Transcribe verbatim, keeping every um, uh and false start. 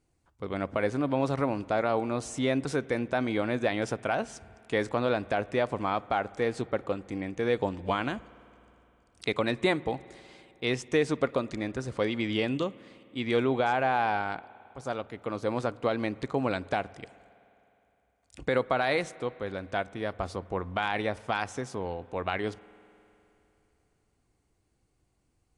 Pues bueno, para eso nos vamos a remontar a unos ciento setenta millones de años atrás, que es cuando la Antártida formaba parte del supercontinente de Gondwana, que con el tiempo este supercontinente se fue dividiendo y dio lugar a, pues a lo que conocemos actualmente como la Antártida. Pero para esto, pues la Antártida pasó por varias fases o por varios